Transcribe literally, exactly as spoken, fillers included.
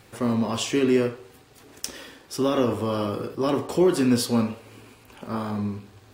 from Australia. It's a lot of uh, a lot of chords in this one. Um,